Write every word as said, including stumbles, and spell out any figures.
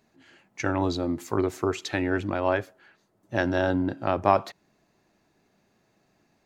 journalism for the first ten years of my life. And then about